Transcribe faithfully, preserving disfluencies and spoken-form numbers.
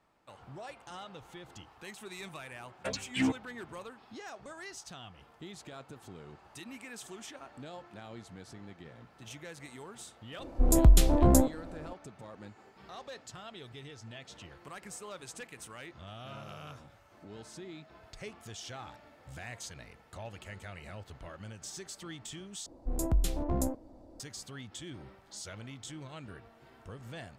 Right on the fifty. Thanks for the invite, Al. Don't you usually bring your brother? Yeah, where is Tommy? He's got the flu. Didn't he get his flu shot? No, now he's missing the game. Did you guys get yours? Yep. Yep. Every year at the health department. I'll bet Tommy will get his next year. But I can still have his tickets, right? Uh, we'll see. Take the shot. Vaccinate. Call the Kent County Health Department at six three two, six three two, seven two zero zero. Prevent